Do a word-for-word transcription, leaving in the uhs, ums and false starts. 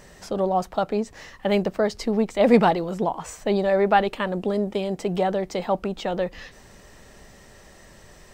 Little lost puppies. I think the first two weeks everybody was lost. So, you know, everybody kind of blended in together to help each other.